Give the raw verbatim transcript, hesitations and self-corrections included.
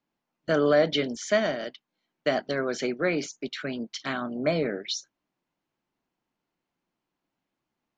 The legend said that there was a race between town mayors.